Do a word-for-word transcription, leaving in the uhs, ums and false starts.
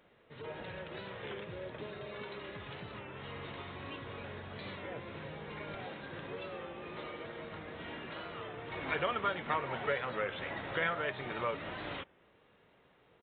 I don't have any problem with greyhound racing. Greyhound racing is about